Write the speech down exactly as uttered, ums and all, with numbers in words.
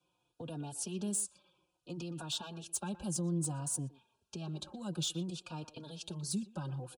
oder Mercedes, in dem wahrscheinlich zwei Personen saßen, der mit hoher Geschwindigkeit in Richtung Südbahnhof